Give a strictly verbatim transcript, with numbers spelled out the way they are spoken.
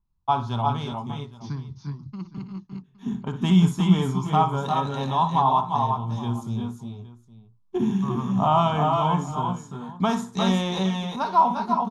Ah, geralmente? Ah, geralmente? Sim, sim. Tem isso Tem mesmo, isso sabe? Mesmo, sabe? É, é normal, é normal até, vamos dizer assim. assim. Uhum. Ai, Ai, nossa. nossa. Mas, Mas é, é legal, legal.